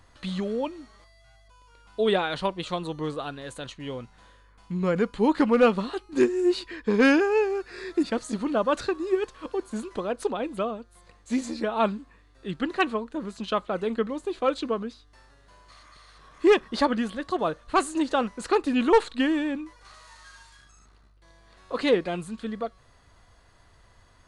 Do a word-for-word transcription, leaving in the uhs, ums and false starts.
Spion? Oh ja, er schaut mich schon so böse an, er ist ein Spion. Meine Pokémon erwarten dich. Ich habe sie wunderbar trainiert und sie sind bereit zum Einsatz. Sieh sie dir an. Ich bin kein verrückter Wissenschaftler, denke bloß nicht falsch über mich. Hier, ich habe dieses Elektroball. Fass es nicht an, es könnte in die Luft gehen. Okay, dann sind wir lieber